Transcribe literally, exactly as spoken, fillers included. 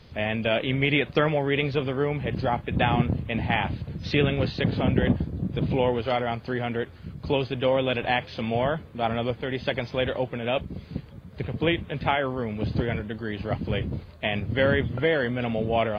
And uh, immediate thermal readings of the room had dropped it down in half. Ceiling was six hundred, the floor was right around three hundred. Closed the door, let it act some more. About another thirty seconds later, open it up. The complete entire room was three hundred degrees roughly, and very, very minimal water